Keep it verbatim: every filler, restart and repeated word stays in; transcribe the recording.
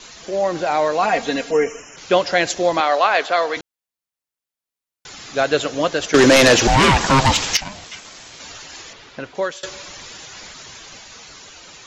transforms our lives. And if we don't transform our lives, how are we? God doesn't want us to remain as we are. And of course,